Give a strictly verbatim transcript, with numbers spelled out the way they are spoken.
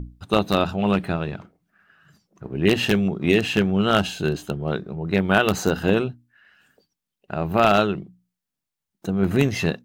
החטאת הרחמון לקריא. אבל יש, יש אמונה שאתה מגיע מעל השכל, אבל אתה מבין ש...